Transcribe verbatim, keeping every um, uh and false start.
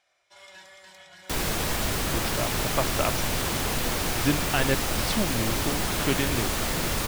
So stark verfasste Abschnitte sind eine Zumutung für den Leser.